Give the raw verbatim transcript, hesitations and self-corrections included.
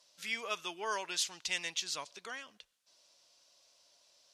view of the world is from ten inches off the ground.